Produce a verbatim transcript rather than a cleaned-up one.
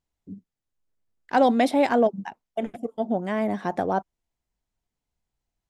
อารมณ์ไม่ใช่อารมณ์แบบเป็นคนโมโหง่ายนะคะแต่ว่า